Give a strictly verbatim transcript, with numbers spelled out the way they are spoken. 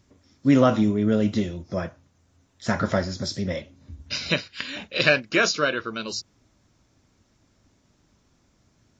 we love you, we really do, but sacrifices must be made. And guest writer for Mendelssohn